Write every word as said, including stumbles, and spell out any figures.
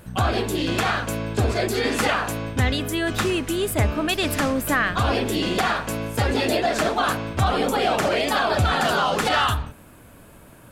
奥林匹亚众神之下，哪里只有体育比赛，可没得抽啥。奥林匹亚三千年的神话，奥运会又回到了他的老家。